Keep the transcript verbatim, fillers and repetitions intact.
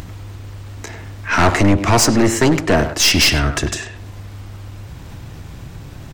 "How can you possibly think that?" she shouted.